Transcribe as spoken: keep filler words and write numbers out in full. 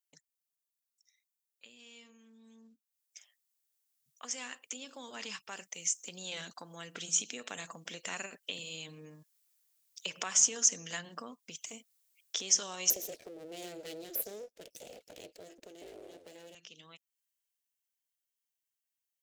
Em, o sea, tenía como varias partes. Tenía como al principio para completar em, espacios en blanco, ¿viste? Que eso a veces es como medio engañoso porque por ahí puedes poner una palabra que no es.